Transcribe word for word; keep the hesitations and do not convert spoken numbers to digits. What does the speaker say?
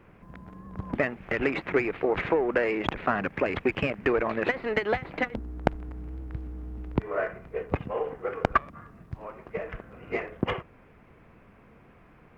Been at least three or four full days to find a place. We can't do it on this. Listen, did Les tell you?